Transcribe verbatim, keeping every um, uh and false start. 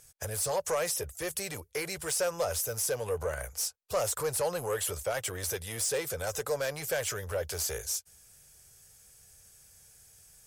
And it's all priced at fifty to eighty percent less than similar brands. Plus, Quince only works with factories that use safe and ethical manufacturing practices.